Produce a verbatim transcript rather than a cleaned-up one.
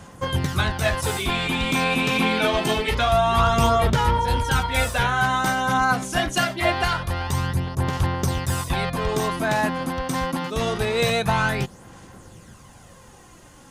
Ma il pezzo di lo vomitò senza pietà, senza pietà. E tu Fred, dove vai?